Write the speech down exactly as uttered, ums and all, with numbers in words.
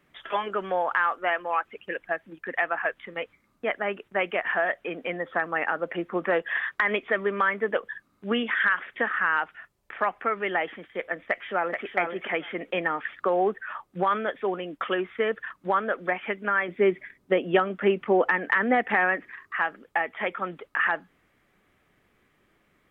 stronger, more out there, more articulate person you could ever hope to meet. Yet they they get hurt in, in the same way other people do. And it's a reminder that we have to have proper relationship and sexuality, sexuality education in our schools, one that's all inclusive, one that recognises that young people and, and their parents have uh, take on have